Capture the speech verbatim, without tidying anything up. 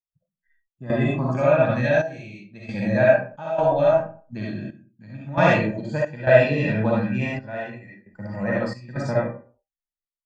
Y había encontrado la manera de, de generar agua del, del mismo aire, porque tú sabes que el aire, bueno, el viento, el aire que, que nos rodea, el oxígeno está